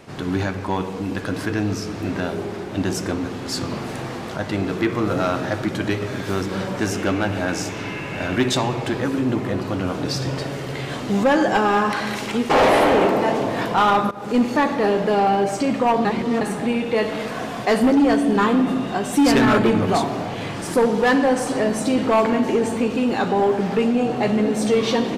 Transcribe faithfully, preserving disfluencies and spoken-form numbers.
We have got the confidence in, the, in this government. So I think the people are happy today because this government has uh, reached out to every nook and corner of the state. Well, uh, if I say that, um, in fact, uh, the state government has created as many as nine uh, C N R D blocks. So when the uh, state government is thinking about bringing administration